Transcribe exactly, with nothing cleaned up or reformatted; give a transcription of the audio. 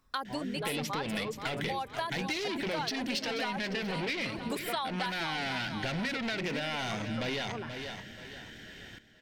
అయితే ఇక్కడ వచ్చిన ట్విస్టల్లో ఏంటంటే మురళి మన గంభీర్ ఉన్నాడు కదా భయ్యా